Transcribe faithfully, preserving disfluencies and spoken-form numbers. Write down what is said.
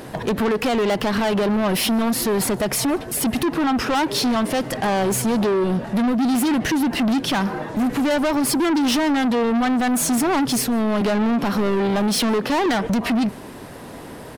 et pour lequel la CARA également finance cette action. C'est plutôt Pôle emploi qui en fait a essayé de, de mobiliser le plus de public. Vous pouvez avoir aussi bien des jeunes hein, de moins de vingt-six ans hein, qui sont également par euh, la mission locale, des publics